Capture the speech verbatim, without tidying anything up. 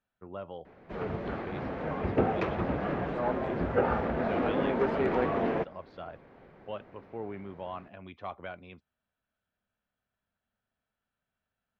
level. So I like to see like the upside. But before we move on and we talk about names